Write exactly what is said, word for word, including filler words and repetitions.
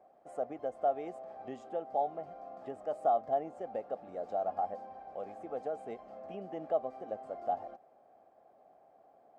सभी दस्तावेज digital form में है, जिसका सावधानी से बैकअप लिया जा रहा है और इसी वजह से तीन दिन का वक्त लग सकता है।